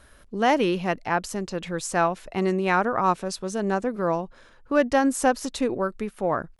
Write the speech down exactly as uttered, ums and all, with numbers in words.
Letty had absented herself, and in the outer office was another girl who had done substitute work before.